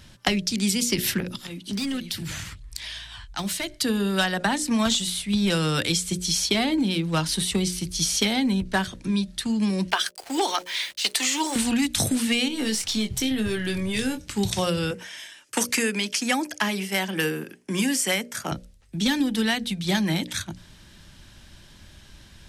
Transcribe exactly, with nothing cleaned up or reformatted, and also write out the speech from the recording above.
à utiliser ces fleurs. Dis-nous tout. En fait, euh, à la base, moi, je suis euh, esthéticienne et voire socio-esthéticienne, et parmi tout mon parcours, j'ai toujours voulu trouver euh, ce qui était le, le mieux pour euh, pour que mes clientes aillent vers le mieux-être, bien au-delà du bien-être.